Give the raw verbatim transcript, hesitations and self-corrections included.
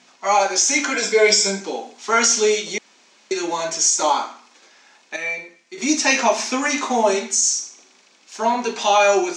Alright, the secret is very simple. Firstly, you be the one to start. And if you take off three coins from the pile with